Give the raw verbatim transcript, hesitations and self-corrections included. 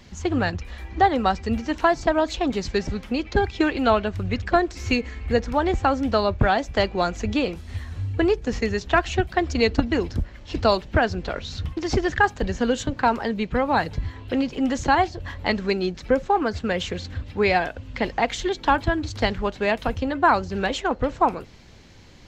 segment. Then we must identify several changes which would need to occur in order for Bitcoin to see the twenty thousand dollar price tag once again. We need to see the structure continue to build, he told presenters. To see the custody solution come and be provided, we need indices and we need performance measures. We are, can actually start to understand what we are talking about, the measure of performance.